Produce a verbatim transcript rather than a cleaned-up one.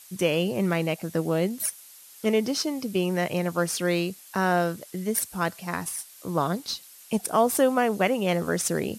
day in my neck of the woods. In addition to being the anniversary of this podcast launch, it's also my wedding anniversary.